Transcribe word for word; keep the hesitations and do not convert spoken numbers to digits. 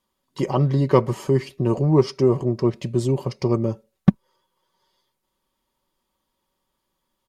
Die Anlieger befürchten eine Ruhestörung durch die Besucherströme.